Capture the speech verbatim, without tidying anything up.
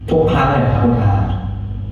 ทุกครั้งเลยครับคุณอา